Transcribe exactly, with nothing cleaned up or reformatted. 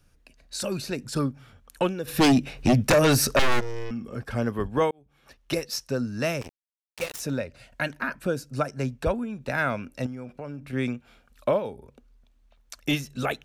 So slick. So on the feet, he does um, a kind of a roll, gets the leg, gets the leg. And at first, like, they going down and you're wondering, oh, is like,